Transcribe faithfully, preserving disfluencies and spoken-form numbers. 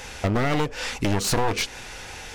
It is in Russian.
канале, ее срочно